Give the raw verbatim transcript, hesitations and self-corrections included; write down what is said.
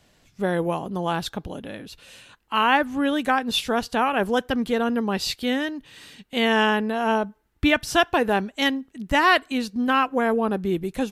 very well in the last couple of days. I've really gotten stressed out. I've let them get under my skin and uh, be upset by them. And that is not where I want to be, because